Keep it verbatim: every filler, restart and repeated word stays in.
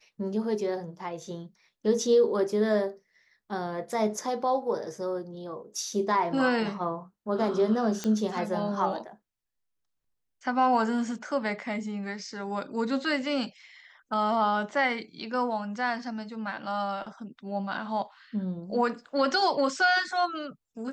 你就会觉得很开心。尤其我觉得，呃，在拆包裹的时候，你有期待嘛，然对后我感觉那种心情还拆是很包裹。好的。拆包裹真的是特别开心一个事，我我就最近，呃，在一个网站上面就买了很多嘛，然后嗯我我就我虽然说嗯不